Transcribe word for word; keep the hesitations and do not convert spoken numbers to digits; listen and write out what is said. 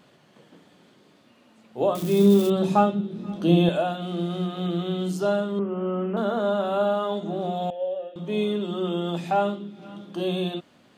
وبالحق أنزلناه وبالحق